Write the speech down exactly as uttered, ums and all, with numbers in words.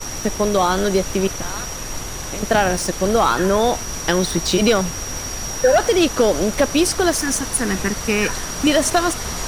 secondo anno di attività, entrare al secondo anno è un suicidio. Però ti dico, capisco la sensazione perché mi restava